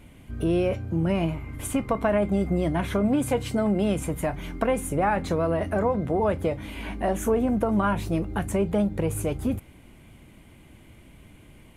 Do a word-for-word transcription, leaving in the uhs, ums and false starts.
І ми всі попередні дні нашого місячного місяця присвячували роботі, своїм домашнім, а цей день присвятіть